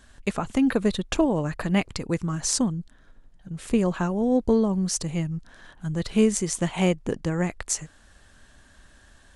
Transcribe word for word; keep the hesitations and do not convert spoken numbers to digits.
If I think of it at all, I connect it with my son, and feel how all belongs to him, and that his is the head that directs it.